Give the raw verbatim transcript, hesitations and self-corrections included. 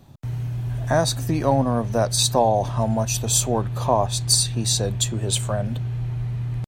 "Ask the owner of that stall how much the sword costs," he said to his friend.